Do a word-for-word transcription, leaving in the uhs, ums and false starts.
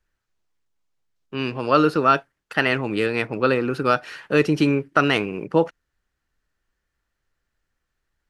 อืมผมก็รู้สึกว่าคะแนนผมเยอะไงผมก็เลยรู้สึกว่าเออจริงๆตำแหน่งพวก